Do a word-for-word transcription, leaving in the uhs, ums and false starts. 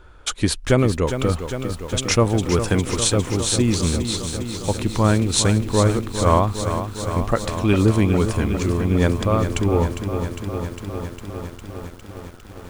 His piano doctor has travelled with him for several seasons, occupying the same private car and practically living with him during the entire tour.